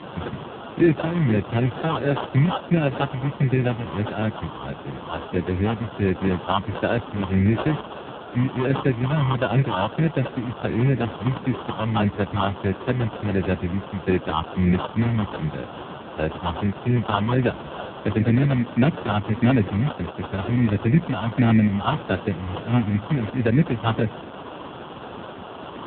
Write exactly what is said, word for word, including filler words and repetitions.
일단 Tanzania ist nicht mehr als Satellitenbilder von S A als der bewertete, der grafischste Alpenregnisse. Die U S-Regierung wurde angeordnet, dass die Ukraine das wichtigste Online-Portal für konventionelle Satellitenbilddaten mit benutzen wird. Das macht den vielen paar Melder. Das Unternehmen Maxar Technologies, das sich darum die Satellitenaufnahmen im Auftrag der U S A in der Mitte hatte,